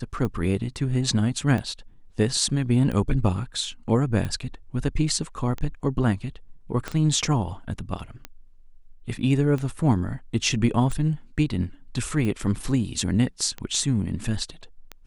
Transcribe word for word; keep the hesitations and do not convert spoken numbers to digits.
appropriated to his night's rest. This may be an open box or a basket with a piece of carpet or blanket or clean straw at the bottom. If either of the former, it should be often beaten to free it from fleas or nits which soon infest it.